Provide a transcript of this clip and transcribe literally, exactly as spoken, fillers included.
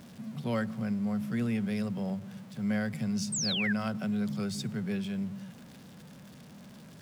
chloroquine more freely available to Americans that were not under the close supervision